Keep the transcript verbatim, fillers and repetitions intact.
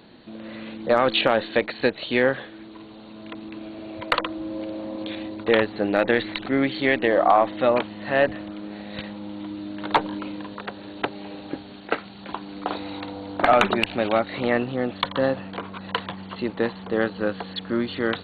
I'll try to fix it here. There's another screw here. They're off Phillips head. I'll use my left hand here instead. See if this, there's a screw here